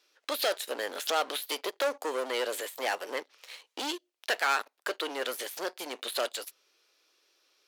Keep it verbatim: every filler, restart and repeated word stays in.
посочване на слабостите, тълкуване и разясняване и така, като ни разяснат и ни посочат